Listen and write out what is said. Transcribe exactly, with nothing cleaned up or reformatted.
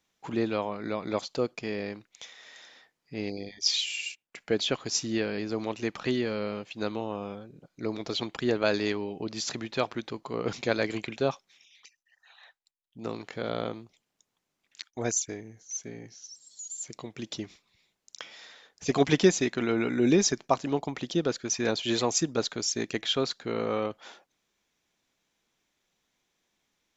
couler leur, leur, leur stock et, et ch- tu peux être sûr que si euh, ils augmentent les prix, euh, finalement, euh, l'augmentation de prix, elle va aller au, au distributeur plutôt qu'au- qu'à l'agriculteur. Donc, euh, ouais, c'est, c'est, c'est compliqué. C'est compliqué, c'est que le, le- le lait, c'est particulièrement compliqué parce que c'est un sujet sensible, parce que c'est quelque chose que